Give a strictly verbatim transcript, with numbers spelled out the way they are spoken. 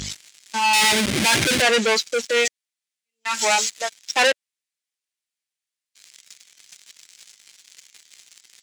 बाकी सारे दोस्तों से मिलना हुआ, मतलब सारे